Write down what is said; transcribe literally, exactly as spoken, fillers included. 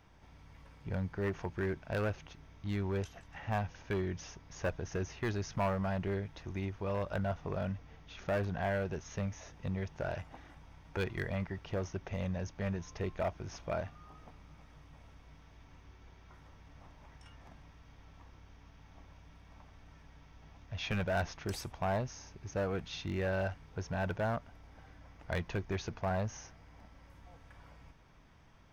You ungrateful brute. I left you with half foods. Seppa says, here's a small reminder to leave well enough alone. She fires an arrow that sinks in your thigh, but your anger kills the pain as bandits take off with the spy. I shouldn't have asked for supplies. Is that what she uh, was mad about? I took their supplies.